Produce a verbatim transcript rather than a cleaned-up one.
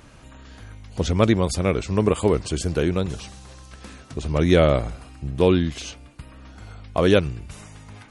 José Mari Manzanares, un hombre joven, sesenta y un años. José María Dolls Avellán,